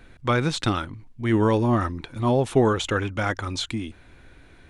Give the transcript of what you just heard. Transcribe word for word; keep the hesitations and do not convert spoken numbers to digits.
By this time, we were alarmed, and all four started back on ski.